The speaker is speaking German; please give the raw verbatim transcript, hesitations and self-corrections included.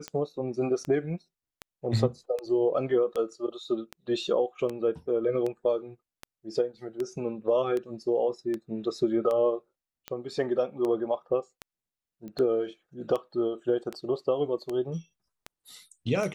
und Sinn des Lebens. Und es hat sich dann so angehört, als würdest du dich auch schon seit äh, längerem fragen, wie es eigentlich mit Wissen und Wahrheit und so aussieht und dass du dir da schon ein bisschen Gedanken darüber gemacht hast. Und äh, ich dachte, vielleicht hättest du Lust, darüber zu reden. Ja,